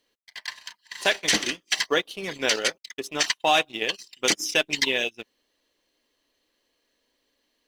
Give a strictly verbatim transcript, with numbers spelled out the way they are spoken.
Technically, breaking a mirror is not five years, but seven years of